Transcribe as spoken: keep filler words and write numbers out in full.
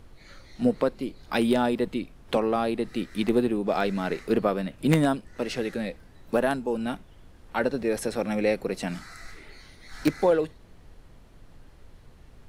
മുപ്പത്തി അയ്യായിരത്തി തൊള്ളായിരത്തി ഇരുപത് രൂപ ആയി മാറി ഒരു പവന്. ഇനി നാം പരിശോധിക്കുന്നത് വരാൻ പോകുന്ന അടുത്ത ദിവസത്തെ സ്വർണ്ണവിലയെക്കുറിച്ചാണ്. ഇപ്പോൾ